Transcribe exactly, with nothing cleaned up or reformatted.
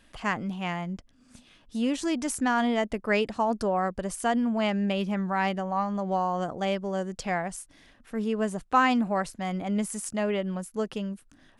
hat in hand. He usually dismounted at the great hall door, but a sudden whim made him ride along the wall that lay below the terrace, for he was a fine horseman, and Missus Snowdon was looking